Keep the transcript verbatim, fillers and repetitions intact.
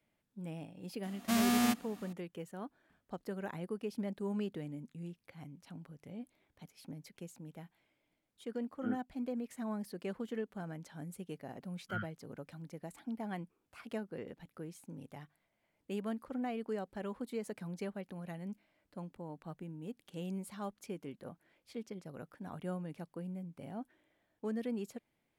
네, 이 시간을 통해 우리 선포분들께서 법적으로 알고 계시면 도움이 되는 유익한 정보들 받으시면 좋겠습니다. 최근 코로나 팬데믹 상황 속에 호주를 포함한 전 세계가 동시다발적으로 경제가 상당한 타격을 받고 있습니다. 네, 이번 코로나십구 여파로 호주에서 경제활동을 하는 동포 법인 및 개인 사업체들도 실질적으로 큰 어려움을 겪고 있는데요. 오늘은 이처럼